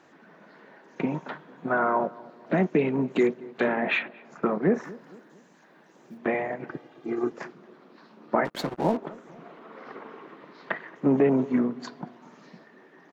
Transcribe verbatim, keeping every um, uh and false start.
Okay, now type in get dash service, then use pipe support, and then use